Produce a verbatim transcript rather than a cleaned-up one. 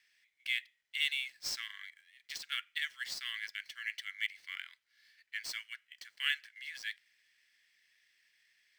get any song, just about every song has been turned into a MIDI file. And so what, to find the music,